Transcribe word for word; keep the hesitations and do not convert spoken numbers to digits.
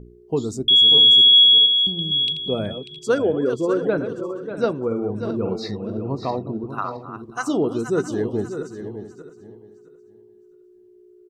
或者是或者是嗯，对，所以我们有时候会认认为我们的友情，我们会高估它，但是我觉得这个结果